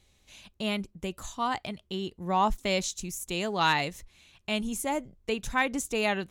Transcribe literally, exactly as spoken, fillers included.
and they caught and ate raw fish to stay alive. And he said they tried to stay out of